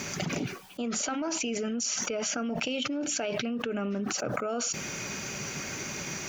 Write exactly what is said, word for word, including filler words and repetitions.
In summer seasons there are some occasional cycling tournaments across